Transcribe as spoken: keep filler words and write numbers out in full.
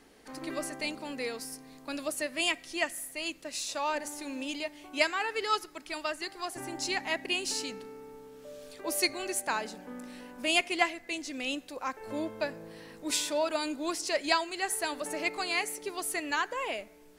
que você tem com Deus. Quando você vem aqui, aceita, chora, se humilha. E é maravilhoso, porque um vazio que você sentia é preenchido. O segundo estágio. Vem aquele arrependimento, a culpa, o choro, a angústia e a humilhação. Você reconhece que você nada é.